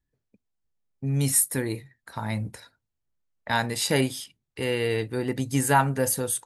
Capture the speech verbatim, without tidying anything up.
mystery kind. Yani şey, e, böyle bir gizem de söz